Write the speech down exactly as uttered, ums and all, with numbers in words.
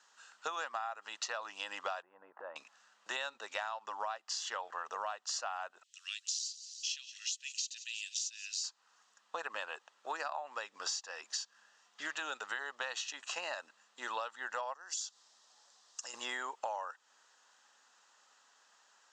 Who am I to be telling anybody anything? Then the guy on the right shoulder, the right side, the right shoulder speaks to me and says, wait a minute, we all make mistakes. You're doing the very best you can. You love your daughters, and you are